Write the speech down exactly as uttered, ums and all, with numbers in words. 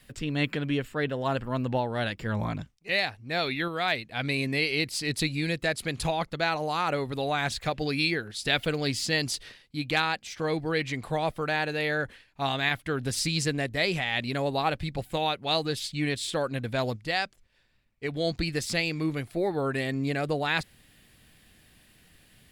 A team ain't going to be afraid to line up and run the ball right at Carolina. Yeah, no, you're right. I mean, it's it's a unit that's been talked about a lot over the last couple of years. Definitely since you got Strobridge and Crawford out of there um, after the season that they had. You know, a lot of people thought, well, this unit's starting to develop depth. It won't be the same moving forward. And, you know, the last